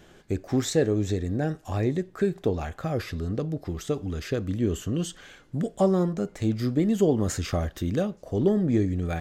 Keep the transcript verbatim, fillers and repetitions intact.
Ve Coursera üzerinden aylık kırk dolar karşılığında bu kursa ulaşabiliyorsunuz. Bu alanda tecrübeniz olması şartıyla Columbia Üniversitesi